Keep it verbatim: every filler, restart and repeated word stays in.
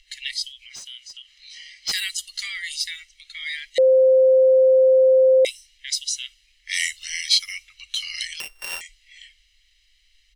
connection with my son. So shout out to Bakari. Shout out to Bakari out there. That's what's up. Hey man, shout out to Bakari.